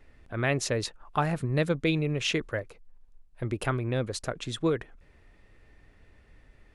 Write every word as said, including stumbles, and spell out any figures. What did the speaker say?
A man says, "I have never been in a shipwreck," and becoming nervous touches wood.